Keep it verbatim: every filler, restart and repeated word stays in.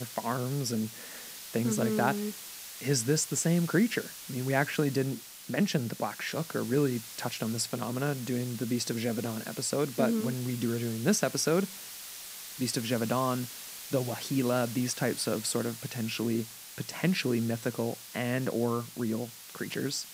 farms and things mm-hmm. like that. Is this the same creature? I mean, we actually didn't mention the Black Shook or really touched on this phenomena doing the Beast of Gévaudan episode, but mm-hmm. when we were doing this episode, Beast of Gévaudan, the Waheela, these types of sort of potentially potentially mythical and or real creatures